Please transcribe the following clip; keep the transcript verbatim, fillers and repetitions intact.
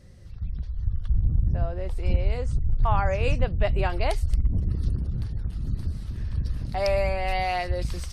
So this is Ari, the youngest. And this is